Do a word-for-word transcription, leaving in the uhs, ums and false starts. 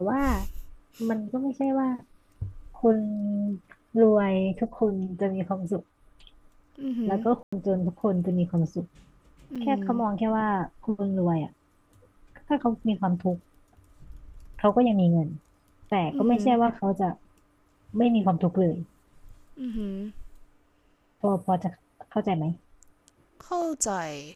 ว่ามันก็ไม่ใช่ว่าคนรวยทุกคนจะมีความสุขอือหือแล้วก็คนจนทุกคนจะมีความสุขอืแค่เขามองมแค่ว่าคนรวยอ่ะถ้าเขามีความทุกข์เขาก็ยังมีเงินแต่ก็ไม่อือหือใช่ว่าเขาจะไม่มีความทุกข์เลยอือหือพอพอจะเข้าใจไหมเข้าใจ